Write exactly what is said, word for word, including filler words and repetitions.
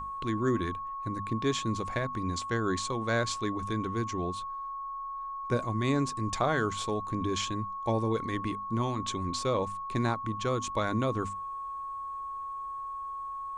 deeply rooted, and the conditions of happiness vary so vastly with individuals, that a man's entire soul condition, although it may be known to himself, cannot be judged by another